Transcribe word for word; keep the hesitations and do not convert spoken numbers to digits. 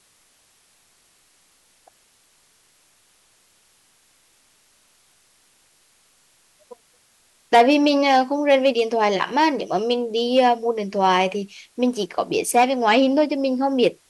Tại vì mình ờ, không rành về điện thoại lắm á, nếu mà mình đi ờ, mua điện thoại thì mình chỉ có biết xem về ngoại hình thôi chứ mình không biết